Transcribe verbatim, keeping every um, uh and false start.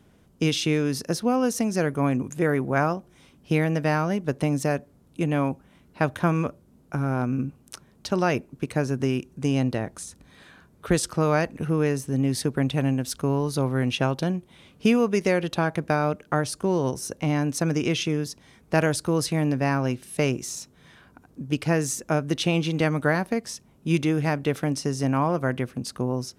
issues, as well as things that are going very well here in the Valley, but things that, you know, have come um, to light because of the, the index. Chris Cloette, who is the new superintendent of schools over in Shelton, he will be there to talk about our schools and some of the issues that our schools here in the Valley face. Because of the changing demographics, you do have differences in all of our different schools,